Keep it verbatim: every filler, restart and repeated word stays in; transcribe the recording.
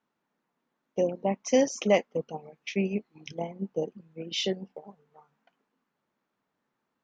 The letters let the Directory relent the invasion for a while.